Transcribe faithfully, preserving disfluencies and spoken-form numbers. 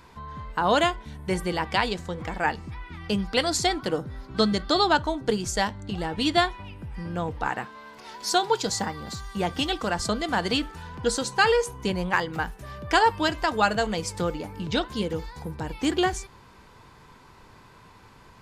Ahora desde la calle Fuencarral, en pleno centro, donde todo va con prisa y la vida no para. Son muchos años y aquí en el corazón de Madrid los hostales tienen alma. Cada puerta guarda una historia y yo quiero compartirlas